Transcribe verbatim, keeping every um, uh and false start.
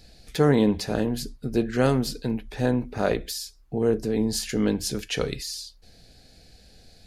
Victorian times, the drums and pan-pipes were the instruments of choice.